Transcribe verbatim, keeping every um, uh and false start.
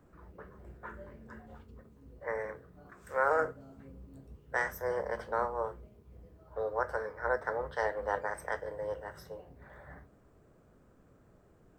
بحث اطلاق و حقوقات و اینها رو تمام کردیم در بحث ادله لفظی.